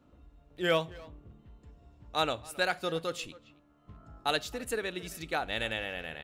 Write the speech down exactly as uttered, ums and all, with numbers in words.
Jo. Ano, Sterak to dotočí. Ale čtyřicet devět lidí si říká, ne, ne, ne, ne, ne, ne.